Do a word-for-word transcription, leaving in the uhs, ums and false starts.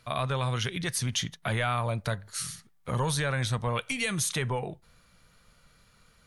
A Adela hovorí, že ide cvičiť. A ja len tak rozjarený som povedal, idem s tebou.